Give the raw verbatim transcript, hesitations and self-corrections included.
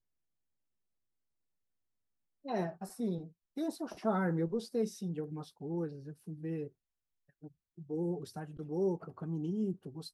É, assim, tem o seu charme. Eu gostei, sim, de algumas coisas. Eu fui ver o, Bo- o estádio do Boca, o Caminito,